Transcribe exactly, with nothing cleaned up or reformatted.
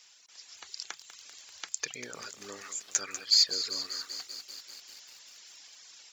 три в одном второй сезон.